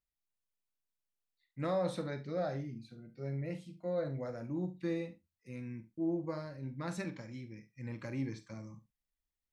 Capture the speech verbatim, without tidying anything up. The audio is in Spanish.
No, sobre todo ahí, sobre todo en México, en Guadalupe, en Cuba, en- más en el Caribe, en el Caribe he estado.